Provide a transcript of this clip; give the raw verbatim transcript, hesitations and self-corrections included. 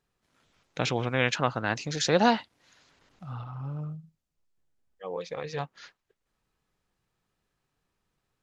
但是我说那个人唱的很难听，是谁来？啊，让我想一想，